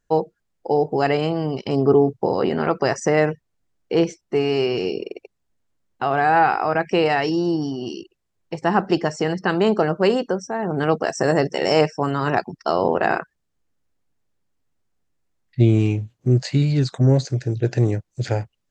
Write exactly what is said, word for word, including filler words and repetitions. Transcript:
o jugar en, en grupo, y uno lo puede hacer, este, ahora, ahora que hay estas aplicaciones también con los jueguitos, ¿sabes? Uno lo puede hacer desde el teléfono, la computadora. Y mm, sí, es como bastante entretenido. O sea,